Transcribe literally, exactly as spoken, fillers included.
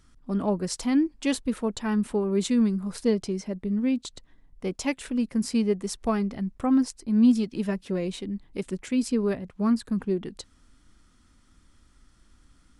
On August tenth, just before time for resuming hostilities had been reached, they tactfully conceded this point and promised immediate evacuation if the treaty were at once concluded.